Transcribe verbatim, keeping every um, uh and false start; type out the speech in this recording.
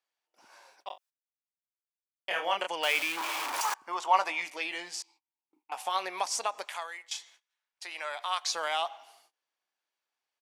a wonderful lady who was one of the youth leaders. I finally mustered up the courage to, you know, ask her out.